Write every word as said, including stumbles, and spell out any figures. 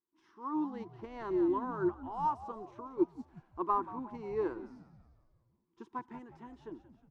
truly can learn awesome truths about who he is just by paying attention.